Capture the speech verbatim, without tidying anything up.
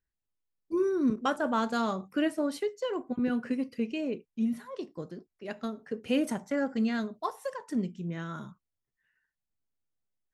음 맞아, 맞아. 그래서 실제로 보면 그게 되게 인상 깊거든. 약간 그 배 자체가 그냥 버스 같은 느낌이야.